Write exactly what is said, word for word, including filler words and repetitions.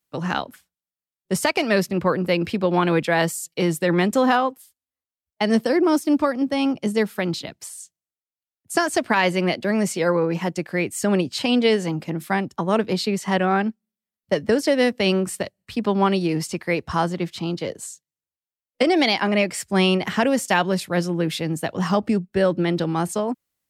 health. The second most important thing people want to address is their mental health. And the third most important thing is their friendships. It's not surprising that during this year where we had to create so many changes and confront a lot of issues head on, that those are the things that people want to use to create positive changes. In a minute, I'm going to explain how to establish resolutions that will help you build mental muscle